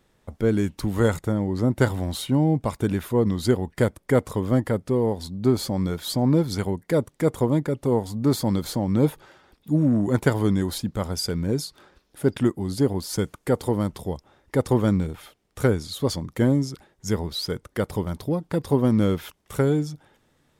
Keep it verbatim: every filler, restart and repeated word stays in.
L'appel est ouverte hein, aux interventions par téléphone au zéro quatre quatre-vingt-quatorze deux cent neuf cent neuf, zéro quatre quatre-vingt-quatorze deux cent neuf cent neuf, ou intervenez aussi par S M S. Faites-le au zéro sept quatre-vingt-trois quatre-vingt-neuf treize soixante-quinze, zéro sept quatre-vingt-trois quatre-vingt-neuf treize